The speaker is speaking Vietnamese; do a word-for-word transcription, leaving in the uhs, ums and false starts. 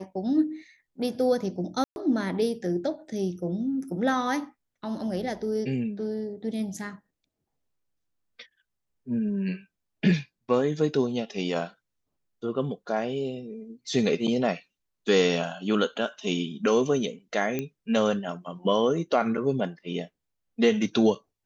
cũng đi tour thì cũng ớn, mà đi tự túc thì cũng cũng lo ấy. Ông ông nghĩ là tôi ừ. tôi tôi nên sao? Ừ. với với tôi nha thì uh, tôi có một cái suy nghĩ như thế này về uh, du lịch đó, thì đối với những cái nơi nào mà mới toanh đối với mình thì uh, nên đi tour.